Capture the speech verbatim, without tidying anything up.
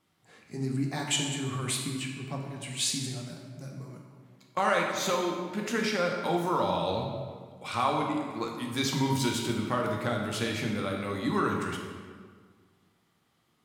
in the reaction to her speech, Republicans are seizing on that, that moment. All right, so Patricia, overall, how would you, this moves us to the part of the conversation that I know you were interested in.